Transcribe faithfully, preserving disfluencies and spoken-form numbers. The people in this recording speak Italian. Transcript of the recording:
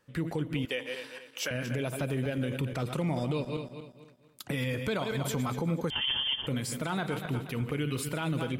più colpite, cioè ve la state vivendo in tutt'altro modo, eh, però insomma comunque è strana per tutti, è un periodo strano per il